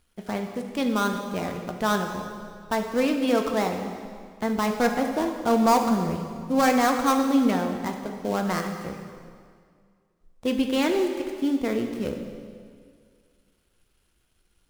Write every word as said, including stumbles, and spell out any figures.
The Franciscan Monastery of Donegal, by three of the O'Clarys, and by Professor O'Mulconry, who are now commonly known as the Four Masters. They began in sixteen thirty-two.